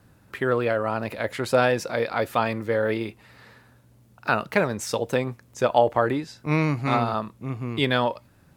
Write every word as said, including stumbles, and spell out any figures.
purely ironic exercise, I, I find very, I don't know, kind of insulting to all parties. Mm-hmm. Um, mm-hmm. You know,